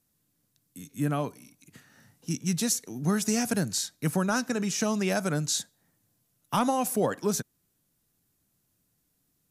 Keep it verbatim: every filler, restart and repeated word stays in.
you know, you, you just, where's the evidence? If we're not going to be shown the evidence, I'm all for it. Listen,